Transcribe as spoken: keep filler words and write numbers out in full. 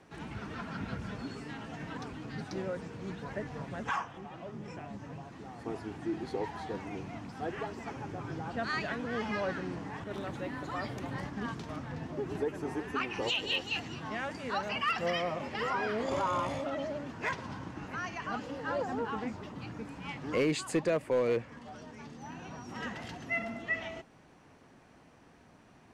Ich weiß nicht, wie ich aufgestanden bin. Ich habe dich angerufen heute um Viertel nach sechs, da warst du noch nicht wach. sechs Uhr siebzehn und aufgestanden. Ja, okay. Dann. Echt zittervoll.